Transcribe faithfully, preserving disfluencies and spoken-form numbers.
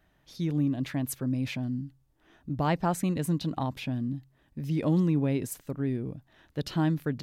healing and transformation. Bypassing isn't an option. The only way is through. The time for